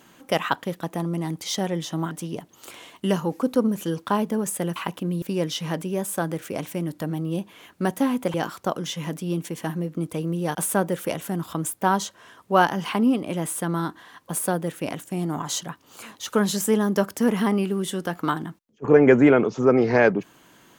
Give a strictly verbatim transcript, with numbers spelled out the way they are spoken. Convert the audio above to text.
حقيقة من انتشار الجماعية. له كتب مثل القاعدة والسلف الحاكمية في الجهادية الصادر في ألفين وثمانية، متاهة أخطاء الجهاديين في فهم ابن تيمية الصادر في ألفين وخمسة عشر، والحنين إلى السماء الصادر في ألفين وعشرة. شكرا جزيلا دكتور هاني لوجودك معنا. شكرا جزيلا أستاذة نهاد.